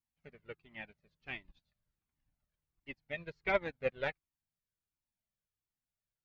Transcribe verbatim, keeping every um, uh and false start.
method of looking at it has changed. It's been discovered that lac